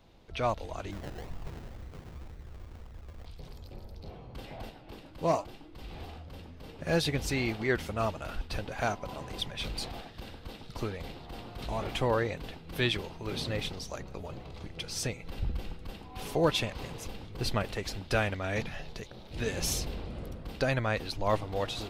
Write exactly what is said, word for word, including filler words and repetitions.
Good job, Alati. Well, as you can see, weird phenomena tend to happen on these missions, including auditory and visual hallucinations like the one we've just seen. Four champions. This might take some dynamite. Take this. Dynamite is Larva Mortis'